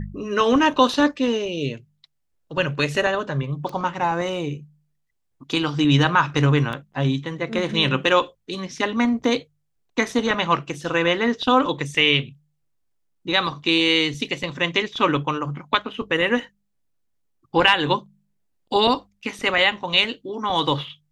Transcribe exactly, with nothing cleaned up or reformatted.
No una cosa que, bueno, puede ser algo también un poco más grave que los divida más, pero bueno, ahí tendría que definirlo. Ujú. Pero inicialmente, ¿qué sería mejor? ¿Que se revele el sol o que se, digamos, que sí, que se enfrente él solo con los otros cuatro superhéroes por algo, o que se vayan con él uno o dos?